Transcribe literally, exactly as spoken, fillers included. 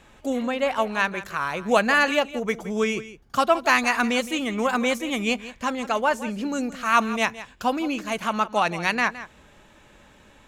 กูไม่ได้เอางานไปขายหัวหน้าเรียกกูไปคุยเขาต้องการงาน Amazing อย่างนู้น Amazing อย่างนี้ทำอย่างกับว่าสิ่งที่มึงทำเนี่ยเขาไม่มีใครทำมาก่อนอย่างนั้นน่ะ